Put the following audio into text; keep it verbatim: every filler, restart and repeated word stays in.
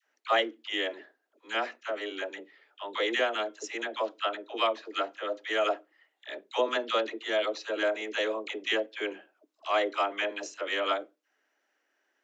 kaikkien nähtäville, niin onko ideana, että siinä kohtaa ne kuvaukset lähtevät vielä kommentointikierrokselle ja niitä johonkin tiettyyn aikaan mennessä vielä